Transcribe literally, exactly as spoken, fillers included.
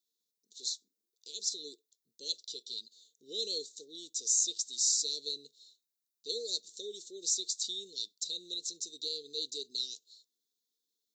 just absolute butt-kicking. one oh three to sixty-seven. They were up thirty-four to sixteen like ten minutes into the game, and they did not